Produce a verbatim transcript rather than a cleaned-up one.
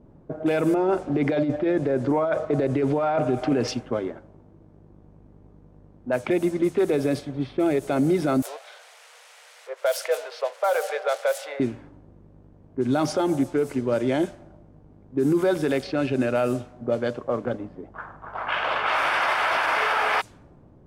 clairement l'égalité des droits et des devoirs de tous les citoyens. La crédibilité des institutions étant mise en doute, et parce qu'elles ne sont pas représentatives de l'ensemble du peuple ivoirien, de nouvelles élections générales doivent être organisées.